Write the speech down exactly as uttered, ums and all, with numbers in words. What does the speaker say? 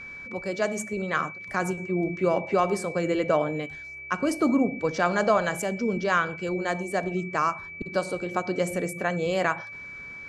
che è già discriminato, i casi più, più, più ovvi sono quelli delle donne. A questo gruppo, cioè una donna, si aggiunge anche una disabilità, piuttosto che il fatto di essere straniera,